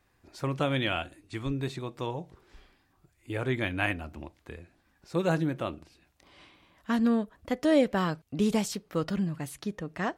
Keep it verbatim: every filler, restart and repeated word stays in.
そのためには自分で仕事をやる以外ないなと思って、それで始めたんですよ。あの例えばリーダーシップを取るのが好きとか、